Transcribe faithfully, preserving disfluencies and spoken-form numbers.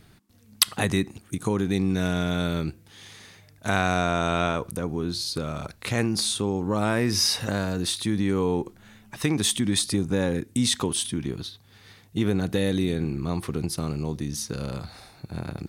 I did. Recorded in... Uh, uh, that was uh, Cancel Rise, uh, the studio... I think the studio is still there, East Coast Studios. Even Adele and Mumford and Son and all these uh, uh,